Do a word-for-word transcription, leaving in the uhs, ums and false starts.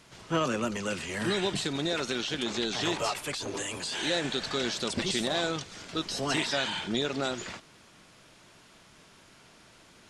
Well, they let me live here. Ну, в общем, мне разрешили здесь жить. Я им тут кое-что починяю. Тут тихо, мирно.